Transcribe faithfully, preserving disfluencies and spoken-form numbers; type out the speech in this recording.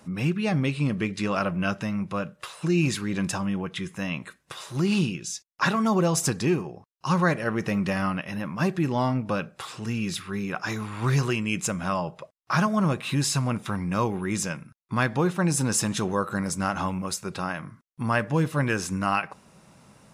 Maybe I'm making a big deal out of nothing, but please read and tell me what you think. Please. I don't know what else to do. I'll write everything down, and it might be long, but please read. I really need some help. I don't want to accuse someone for no reason. My boyfriend is an essential worker and is not home most of the time. My boyfriend is not...